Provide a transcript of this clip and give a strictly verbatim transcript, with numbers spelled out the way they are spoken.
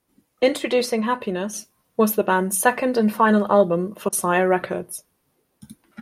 "Introducing Happiness" was the band's second and final album for Sire Records.